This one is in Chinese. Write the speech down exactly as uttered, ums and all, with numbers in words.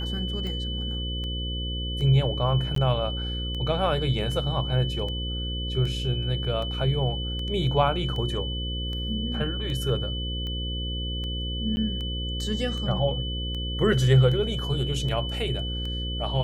打算做点什么呢？今年我刚刚看到了，我刚看到一个颜色很好看的酒，就是那个它用蜜瓜利口酒，它是绿色的。嗯，直接喝。然后不是直接喝，这个利口酒就是你要配的。然后